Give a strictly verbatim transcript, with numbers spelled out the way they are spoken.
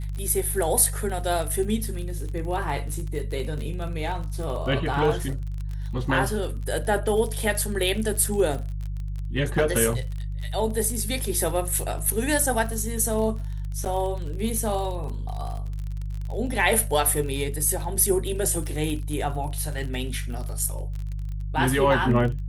diese Floskeln, oder für mich zumindest, bewahrheiten sich die, die dann immer mehr und so. Welche Floskeln? Was meinst du? Also, der Tod gehört zum Leben dazu. Ja, gehört er, ja. Und das ist wirklich so, aber f- früher so war das so, so wie so uh, ungreifbar für mich. Das haben sie halt immer so geredet, die erwachsenen Menschen oder so. Weißt, ja, die alten halt.